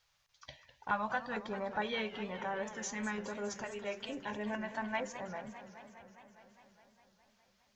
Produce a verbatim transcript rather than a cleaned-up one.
Abokatuekin, epaileekin eta beste zenbait ordezkarirekin harremanetan naiz hemen.